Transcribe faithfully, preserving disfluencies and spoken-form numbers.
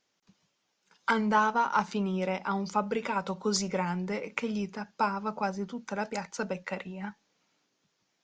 Andava a finire a un fabbricato così grande che gli tappava quasi tutta la piazza Beccaria.